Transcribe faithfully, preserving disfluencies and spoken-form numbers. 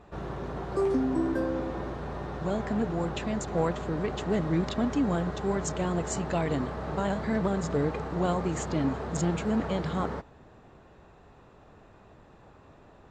Welcome aboard Transport for Richwind Route twenty-one towards Galaxy Garden, via Hermannsburg, Welbeston, Zentrum and Hop.